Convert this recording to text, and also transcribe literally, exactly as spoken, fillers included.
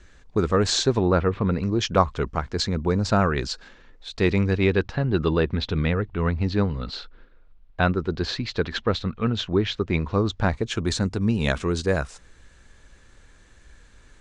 with a very civil letter from an English doctor practicing at Buenos Aires, stating that he had attended the late Mister Merrick during his illness, and that the deceased had expressed an earnest wish that the enclosed packet should be sent to me after his death.